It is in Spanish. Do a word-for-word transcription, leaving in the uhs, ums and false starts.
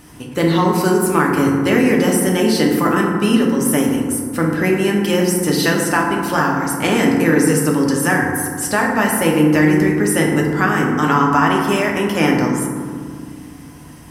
Then Whole Foods Market, they're your destination for unbeatable savings. From premium gifts to show-stopping flowers and irresistible desserts. Start by saving thirty-three percent with Prime on all body care and candles.